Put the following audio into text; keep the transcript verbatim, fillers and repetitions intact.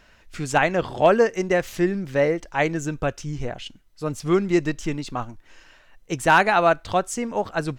für seine Rolle in der Filmwelt eine Sympathie herrschen. Sonst würden wir das hier nicht machen. Ich sage aber trotzdem auch, also